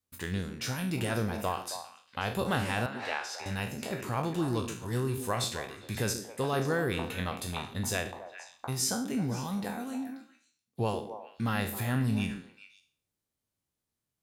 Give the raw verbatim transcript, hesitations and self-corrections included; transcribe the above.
afternoon, trying to gather my thoughts. I put my hat on the desk, and I think I probably looked really frustrated because the librarian came up to me and said, "Is something wrong, darling?" Well, my family needed